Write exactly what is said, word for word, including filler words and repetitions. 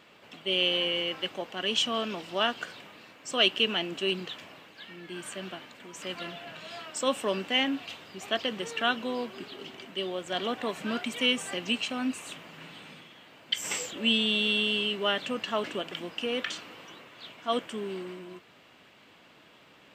the the cooperation of work. So I came and joined in December two thousand seven. So from then we started the struggle. There was a lot of notices, evictions. We were taught how to advocate, how to